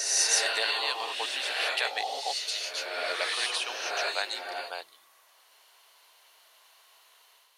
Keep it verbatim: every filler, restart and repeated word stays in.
Ces derniers reproduisent le camé antique de la collection de Giovanni Bellmani.